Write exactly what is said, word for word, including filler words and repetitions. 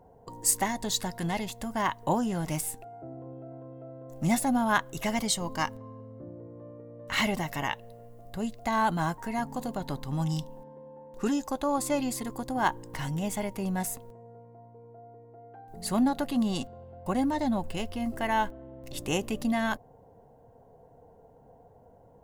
スタートしたくなる人が多いようです。皆様はいかがでしょうか。春だからといった枕言葉とともに、古いことを整理することは歓迎されています。そんな時にこれまでの経験から否定的な